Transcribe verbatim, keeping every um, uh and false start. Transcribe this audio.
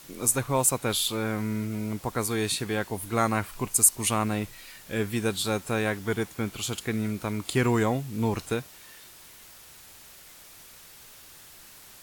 Zdechły Osa też ym, pokazuje siebie jako w glanach, w kurtce skórzanej. Yy, widać, że te jakby rytmy troszeczkę nim tam kierują, nurty.